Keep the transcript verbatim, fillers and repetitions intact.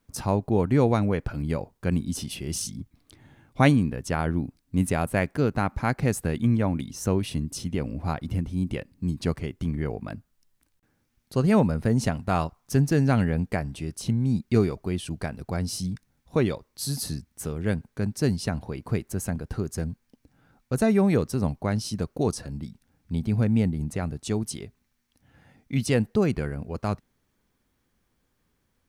超过六万位朋友跟你一起学习。欢迎你的加入，你只要在各大 Podcast 的应用里搜寻起点文化一天听一点，你就可以订阅我们。昨天我们分享到，真正让人感觉亲密又有归属感的关系，会有支持、责任跟正向回馈这三个特征。而在拥有这种关系的过程里，你一定会面临这样的纠结：遇见对的人，我到底